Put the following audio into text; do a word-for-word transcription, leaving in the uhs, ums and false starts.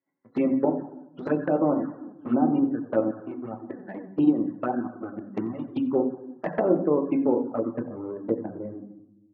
tiempo, pues ha estado en tsunamis, ha estado en sismos en Haití, en España, en México, ha estado en todo tipo, ahorita como lo decía también